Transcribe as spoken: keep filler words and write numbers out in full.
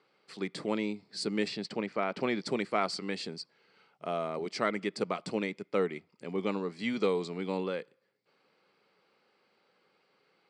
hopefully twenty submissions, twenty-five, twenty to twenty-five submissions. Uh, we're trying to get to about twenty-eight to thirty, and we're going to review those, and we're going to let